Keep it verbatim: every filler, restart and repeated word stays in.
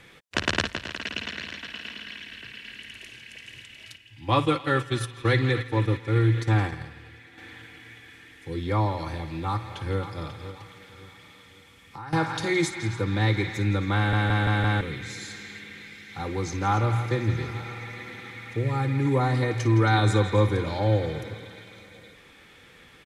Mother Earth is pregnant for the third time, for y'all have knocked her up. I have tasted the maggots in the mind. I was not offended, for I knew I had to rise above it all.